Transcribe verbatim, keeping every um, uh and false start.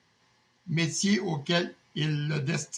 Métier auquel il le destine.